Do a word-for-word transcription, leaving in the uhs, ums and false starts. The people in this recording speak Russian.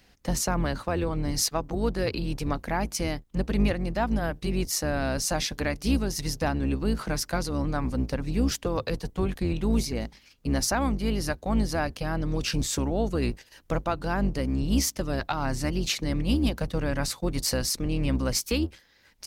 та самая хваленная свобода и демократия. Например, недавно певица Саша Городиева, звезда нулевых, рассказывала нам в интервью, что это только иллюзия. И на самом деле законы за океаном очень суровые, пропаганда неистовая, а за личное мнение, которое расходится с мнением властей,